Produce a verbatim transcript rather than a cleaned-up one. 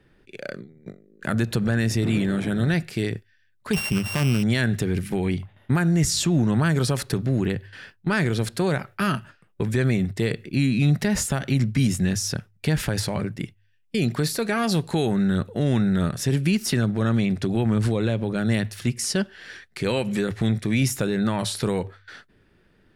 ha detto bene Serino, cioè non è che questi non fanno niente per voi, ma nessuno, Microsoft pure. Microsoft ora ha ovviamente in testa il business che fa i soldi, in questo caso con un servizio in abbonamento come fu all'epoca Netflix, che ovvio dal punto di vista del nostro